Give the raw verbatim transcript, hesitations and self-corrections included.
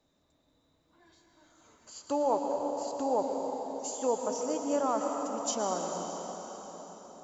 стоп стоп все последний раз отвечаю